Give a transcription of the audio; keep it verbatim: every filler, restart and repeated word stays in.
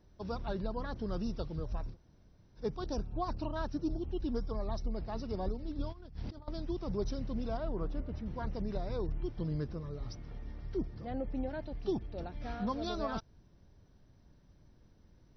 Hai lavorato una vita come ho fatto e poi per quattro rate di mutuo ti mettono all'asta una casa che vale un milione, che va venduta a duecentomila euro, centocinquantamila euro, tutto mi mettono all'asta, tutto. Mi hanno pignorato tutto, tutto. La casa. Non mi hanno